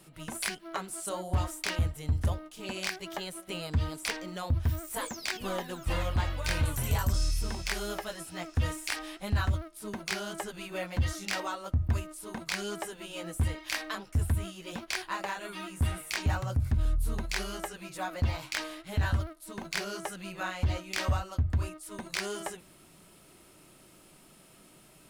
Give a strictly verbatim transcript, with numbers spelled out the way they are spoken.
B C, I'm so outstanding. Don't care if they can't stand me. I'm sitting on top of the world like damn. See, I look too good for this necklace, and I look too good to be wearing this. You know I look way too good to be innocent. I'm conceited, I got a reason. See, I look too good to be driving that, and I look too good to be buying that. You know I look way too good to